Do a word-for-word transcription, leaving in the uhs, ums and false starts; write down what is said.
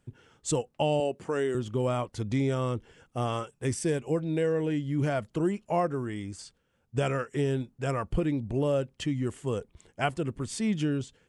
So all prayers go out to Deion. Uh, they said ordinarily you have three arteries that are in that are putting blood to your foot. After the procedures,